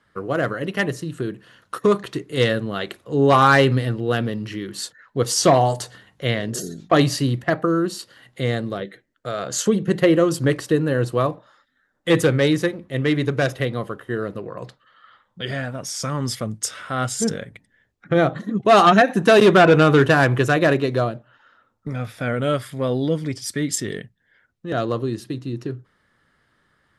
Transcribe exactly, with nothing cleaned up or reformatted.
or whatever, any kind of seafood cooked in like lime and lemon juice with salt and Mm. spicy peppers and like uh, sweet potatoes mixed in there as well. It's amazing and maybe the best hangover cure in the world. Yeah, that sounds fantastic. Yeah. Well, I'll have to tell you about another time because I got to get going. Oh, fair enough. Well, lovely to speak to you. Yeah, lovely to speak to you too.